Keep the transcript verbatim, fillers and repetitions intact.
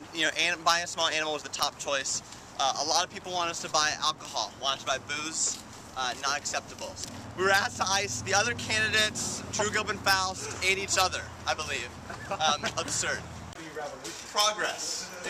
you know, and buying a small animal was the top choice. Uh, a lot of people want us to buy alcohol, want us to buy booze, uh, not acceptable. We were asked to ice. The other candidates, Drew Gilpin Faust, ate each other, I believe. Um, absurd. Progress.